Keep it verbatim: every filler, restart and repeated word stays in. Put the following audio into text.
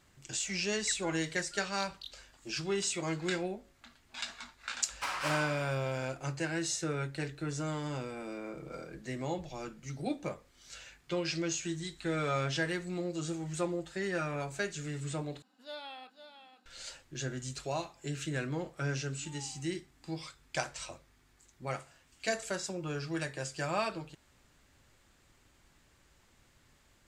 sujet sur les Cascara joués sur un Guero euh, intéresse quelques-uns euh, des membres du groupe. Donc je me suis dit que j'allais vous, vous en montrer, euh, en fait je vais vous en montrer. J'avais dit trois et finalement euh, je me suis décidé pour quatre. Voilà, quatre façons de jouer la Cascara. Donc